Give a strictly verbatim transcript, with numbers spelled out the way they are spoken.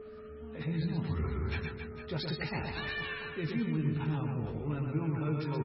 He's not rude. Just a cat. If you win Powerball and build hotel